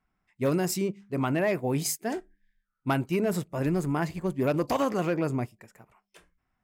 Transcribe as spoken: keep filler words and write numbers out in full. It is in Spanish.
Y aún así, de manera egoísta, mantiene a sus padrinos mágicos violando todas las reglas mágicas, cabrón.